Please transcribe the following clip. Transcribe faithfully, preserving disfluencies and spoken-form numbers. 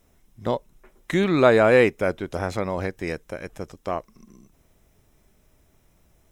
No kyllä ja ei, täytyy tähän sanoa heti, että, että tota,